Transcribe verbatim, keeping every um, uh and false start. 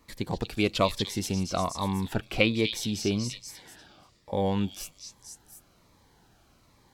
richtig abgewirtschaftet sind, am Verkehren sind. Und